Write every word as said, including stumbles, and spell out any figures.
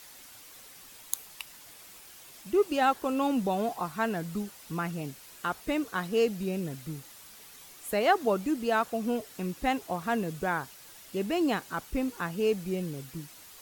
Du biako nombon ọha na du mahen apem ahebien na du. Se yebo du biako ho mpen ọha na du a yebenya apem ahebien na du.